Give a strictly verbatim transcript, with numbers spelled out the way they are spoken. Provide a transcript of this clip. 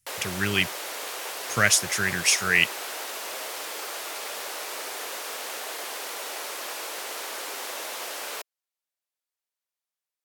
to really press the trigger straight.